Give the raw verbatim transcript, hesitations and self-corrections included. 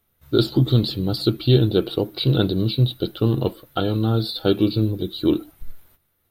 This frequency must appear in the absorption and emission spectrum of ionized hydrogen molecule.